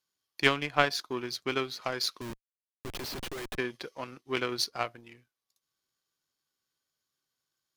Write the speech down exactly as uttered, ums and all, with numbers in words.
The only high school is Willows High School, which is situated on Willows Avenue.